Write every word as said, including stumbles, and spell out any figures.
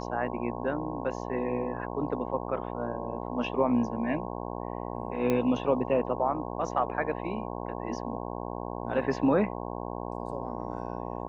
عادي جدًا، بس كنت بافكّر في في مشروع من زمان، آآ المشروع بتاعي طبعًا أصعب حاجة فيه كانت اسمه، عارف اسمه إيه؟ آه طبعًا أنا يعني